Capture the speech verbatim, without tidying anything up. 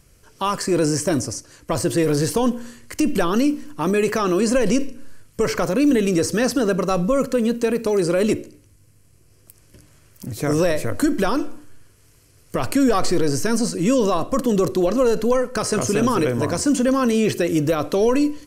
Aksi i rezistencës, pra sepse i reziston këtij plani amerikano-izraelit për shkatërimin e lindjes mesme dhe për ta bërë këtë një territor izraelit. Qar, dhe qar. Ky plan, pra ky aksi i rezistencës, ju dha për të ndërtuar, të vërtetuar Kasem Sulemani. Dhe Kasem Sulemani ishte ideatori